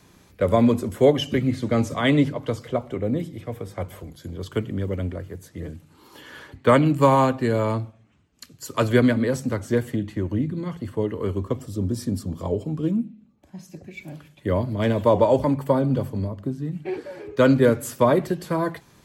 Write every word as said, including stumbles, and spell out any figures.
Da waren wir uns im Vorgespräch nicht so ganz einig, ob das klappt oder nicht. Ich hoffe, es hat funktioniert. Das könnt ihr mir aber dann gleich erzählen. Dann war der, also wir haben ja am ersten Tag sehr viel Theorie gemacht. Ich wollte eure Köpfe so ein bisschen zum Rauchen bringen. Hast du geschafft. Ja, meiner war aber auch am Qualmen, davon mal abgesehen. Dann der zweite Tag,